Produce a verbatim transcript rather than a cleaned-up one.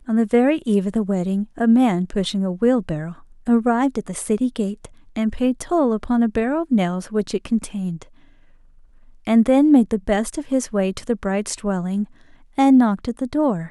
On the very eve of the wedding, a man pushing a wheelbarrow arrived at the city gate and paid toll upon a barrel of nails which it contained, and then made the best of his way to the bride's dwelling and knocked at the door.